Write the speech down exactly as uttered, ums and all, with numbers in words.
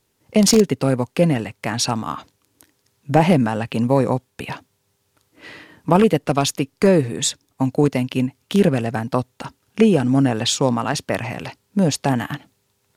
En silti toivo kenellekään samaa. Vähemmälläkin voi oppia. Valitettavasti köyhyys on kuitenkin kirvelevän totta liian monelle suomalaisperheelle, myös tänään.